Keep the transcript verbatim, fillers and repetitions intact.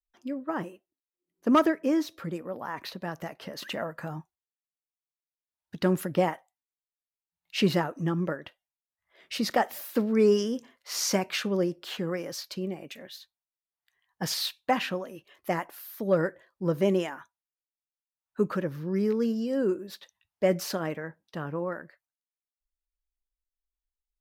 You're right. The mother is pretty relaxed about that kiss, Jericho. But don't forget, she's outnumbered. She's got three sexually curious teenagers, especially that flirt Lavinia, who could have really used bedsider dot org.